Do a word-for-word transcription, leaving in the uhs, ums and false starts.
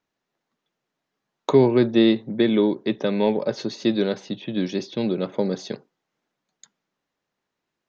Korede Bello est un membre associé de l'Institut de gestion de l'information.